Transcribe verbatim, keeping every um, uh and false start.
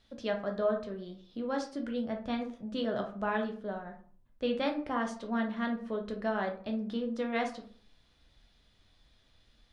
of adultery, he was to bring a tenth deal of barley flour. They then cast one handful to God and gave the rest